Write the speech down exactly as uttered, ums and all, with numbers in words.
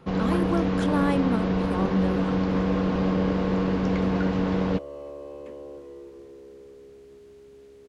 I will climb up yonder rock.